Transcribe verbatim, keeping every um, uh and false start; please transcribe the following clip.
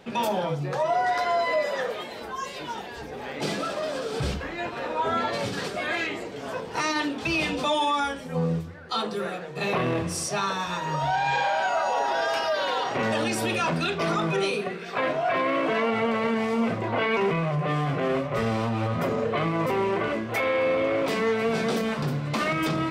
And being born under a bad sign. At least we got good company.